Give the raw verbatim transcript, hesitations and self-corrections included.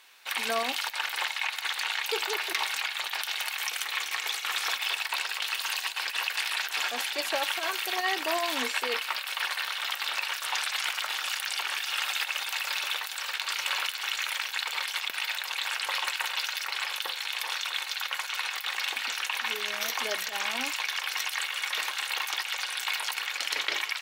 No. Parce que ça sent très bon ici. Je vais mettre là-dedans.